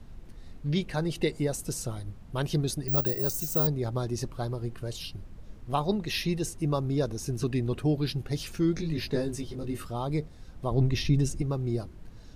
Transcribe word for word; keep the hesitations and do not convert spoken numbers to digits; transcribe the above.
Wie kann ich der Erste sein? Manche müssen immer der Erste sein, die haben halt diese Primary Question. Warum geschieht es immer mehr? Das sind so die notorischen Pechvögel, die stellen sich immer die Frage, warum geschieht es immer mehr?